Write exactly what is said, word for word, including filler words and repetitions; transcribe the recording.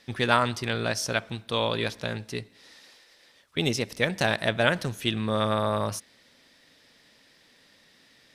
inquietanti nell'essere appunto divertenti. Quindi sì, effettivamente è veramente un film